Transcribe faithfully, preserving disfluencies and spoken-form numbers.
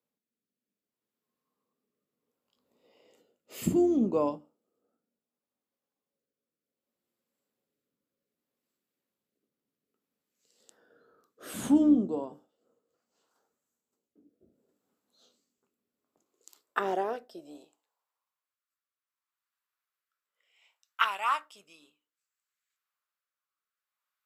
fungo, fungo, arachidi, arachidi,